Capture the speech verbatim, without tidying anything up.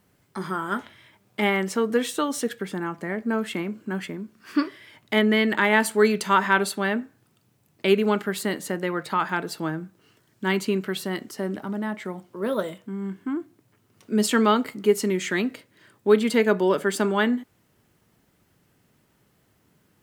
Uh-huh. And so there's still six percent out there. No shame. No shame. And then I asked, were you taught how to swim? eighty-one percent said they were taught how to swim. nineteen percent said, I'm a natural. Really? Mm-hmm. Mister Monk gets a new shrink. Would you take a bullet for someone?